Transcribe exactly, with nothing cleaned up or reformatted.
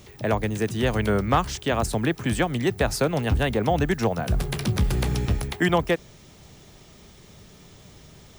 Elle organisait hier une marche qui a rassemblé plusieurs milliers de personnes. On y revient également en début de journal. Une enquête